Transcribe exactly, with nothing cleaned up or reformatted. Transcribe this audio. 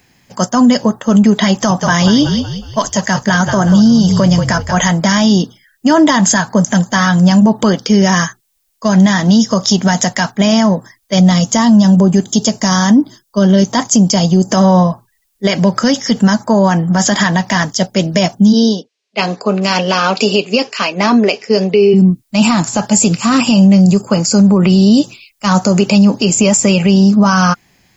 ก็ต้องได้อดทนอยู่ไทยต่อไปเพราะจะกลับลาวตอนนี้ก็ยังกลับบ่ทันได้ย้อนด่านสากลต่างๆยังบ่เปิดเทื่อก่อนหน้านี้ก็คิดว่าจะกลับแล้วแต่นายจ้างยังบ่หยุดกิจการก็เลยตัดสินใจอยู่ต่อและบ่เคยคิดมาก่อนว่าสถานการณ์จะเป็นแบบนี้ดังคนงานลาวที่เฮ็ดเวียกขายน้ำและเครื่องดื่มในห้างสรรพสินค้าแห่งหนึ่งอยู่แขวงชลบุรีกล่าวต่อวิทยุเอเชียเสรีว่า